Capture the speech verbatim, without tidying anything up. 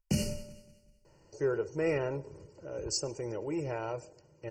Spirit of man uh, is something that we have, and